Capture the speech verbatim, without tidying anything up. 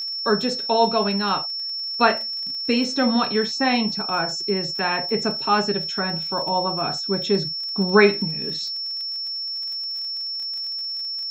or just all going up. But based on what you're saying to us is that it's a positive trend for all of us, which is great news.